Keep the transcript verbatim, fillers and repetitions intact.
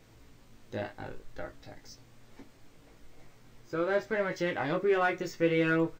that uh, dark text. So that's pretty much it. I hope you liked this video.